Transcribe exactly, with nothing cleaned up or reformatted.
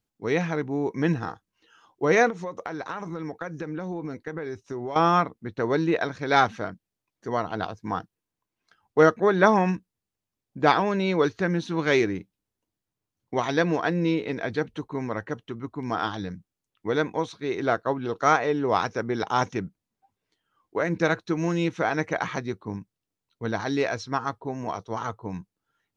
ويهرب منها، ويرفض العرض المقدم له من قبل الثوار بتولي الخلافة، ثوار على عثمان، ويقول لهم: دعوني والتمسوا غيري، واعلموا أني إن أجبتكم ركبت بكم ما أعلم، ولم أصغي إلى قول القائل وعتب العاتب، وإن تركتموني فأنا كأحدكم، ولعلي أسمعكم وأطوعكم،